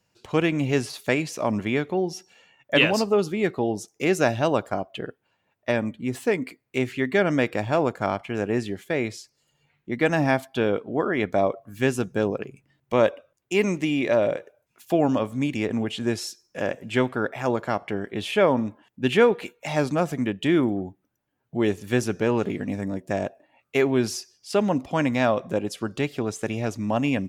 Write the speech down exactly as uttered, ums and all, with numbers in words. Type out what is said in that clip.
putting his face on vehicles, and yes. one of those vehicles is a helicopter. And you think, if you're going to make a helicopter that is your face, you're going to have to worry about visibility. But in the uh, form of media in which this uh, Joker helicopter is shown, the joke has nothing to do with visibility or anything like that. It was someone pointing out that it's ridiculous that he has money and